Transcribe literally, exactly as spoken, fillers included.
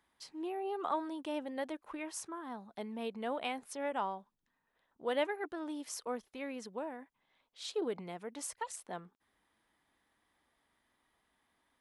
Miriam only gave another queer smile and made no answer at all. Whatever her beliefs or theories were, she would never discuss them.